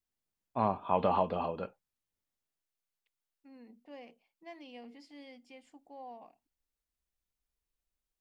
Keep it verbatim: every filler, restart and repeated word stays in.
啊，好的，好的，好的。嗯，对，那你有就是接触过